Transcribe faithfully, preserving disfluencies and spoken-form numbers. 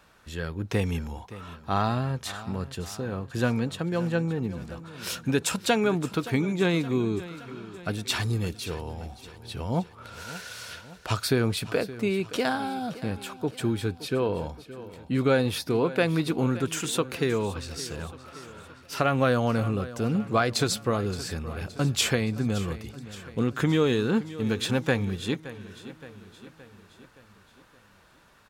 하고 데미모. 아, 참 멋졌어요. 그 장면 참 명장면입니다. 근데 첫 장면부터 굉장히 그 아주 잔인했죠. 그죠? 박소영 씨, 백디, 깍! 네, 첫 곡 좋으셨죠? 유가연 씨도 백뮤직 오늘도 출석해요 하셨어요. 사랑과 영혼에 흘렀던 Righteous Brothers의 노래 Unchained Melody. 오늘 금요일 인백션의 백뮤직